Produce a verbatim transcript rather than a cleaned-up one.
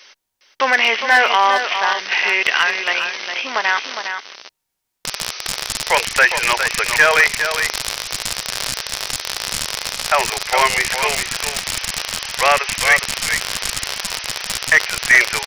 Woman has no odds, um, heard only. ten one out. From Station Officer Kelly, Townsville Primary School, Rada Street, accidental